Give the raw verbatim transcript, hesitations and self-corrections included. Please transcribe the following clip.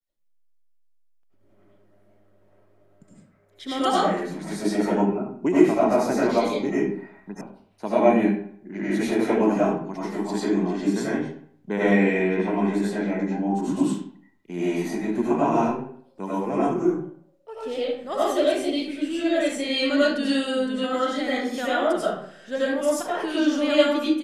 Tu m'entends? Oui, ça va, ça va, ça va mieux. J'essaie de faire bon faire. Moi, je trouve que c'est mon message. Mais j'ai mon message avec du monde tous. Et c'était tout pas mal. Donc voilà un peu. Ok. Non, c'est vrai que c'est des cultures et c'est des modes de, de manger différentes. Je ne pense pas que j'aurais envie